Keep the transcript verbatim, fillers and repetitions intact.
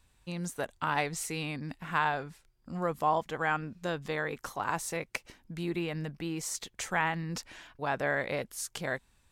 Games that I've seen have revolved around the very classic Beauty and the Beast trend, whether it's character